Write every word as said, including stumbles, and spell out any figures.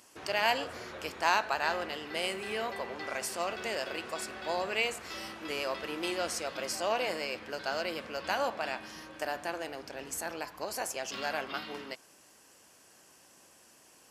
Que está parado en el medio como un resorte de ricos y pobres, de oprimidos y opresores, de explotadores y explotados, para tratar de neutralizar las cosas y ayudar al más vulnerable.